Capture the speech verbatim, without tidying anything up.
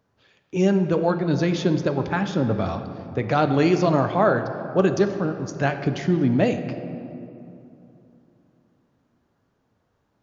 In the organizations that we're passionate about, that God lays on our heart, what a difference that could truly make.